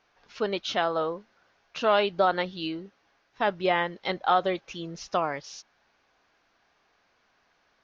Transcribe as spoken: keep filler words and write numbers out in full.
Funicello, Troy Donahue, Fabian and other teen stars.